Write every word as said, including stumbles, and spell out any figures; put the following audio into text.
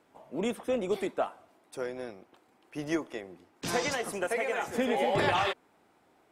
우리 숙소에는 이것도 있다. 저희는 비디오 게임기. 세 개나 있습니다. 세 개나. 세 개. 세 개.